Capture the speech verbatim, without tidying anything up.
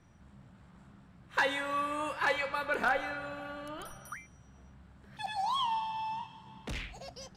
Hayu, ayo mabar hayu.